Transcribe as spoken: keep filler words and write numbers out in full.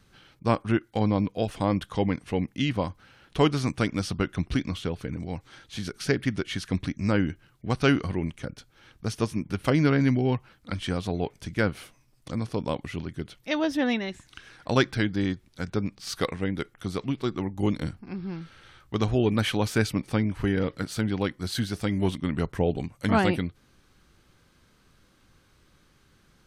that route on an offhand comment from Eva. Toy doesn't think this about completing herself anymore. She's accepted that she's complete now, without her own kid. This doesn't define her anymore, and she has a lot to give. And I thought that was really good. It was really nice. I liked how they uh, didn't skirt around it, because it looked like they were going to. Mm-hmm. With the whole initial assessment thing, where it sounded like the Susie thing wasn't going to be a problem. And right. you're thinking,